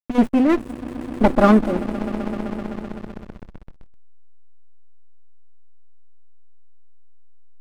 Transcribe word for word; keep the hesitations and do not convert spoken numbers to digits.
Sífilis de pronto.